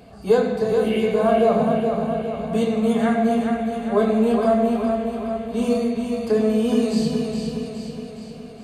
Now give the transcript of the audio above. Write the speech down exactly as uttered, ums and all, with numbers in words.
يبتلي عباده بالنعم والنقم لتمييز